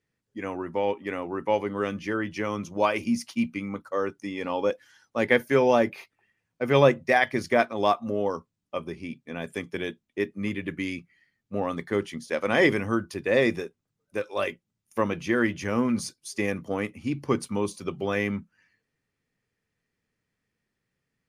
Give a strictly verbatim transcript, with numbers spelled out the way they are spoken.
you know, revol you know, revolving around Jerry Jones, why he's keeping McCarthy and all that. Like, I feel like, I feel like Dak has gotten a lot more of the heat. And I think that it, it needed to be more on the coaching staff. And I even heard today that, that like from a Jerry Jones standpoint, he puts most of the blame